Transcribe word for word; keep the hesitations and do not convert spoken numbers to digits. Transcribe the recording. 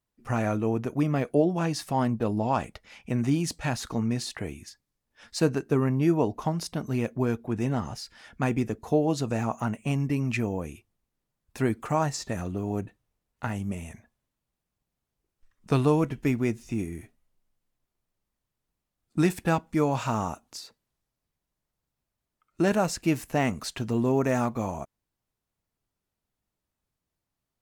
Pray, our Lord, that we may always find delight in these Paschal mysteries, so that the renewal constantly at work within us may be the cause of our unending joy. Through Christ our Lord. Amen. The Lord be with you. Lift up your hearts. Let us give thanks to the Lord our God.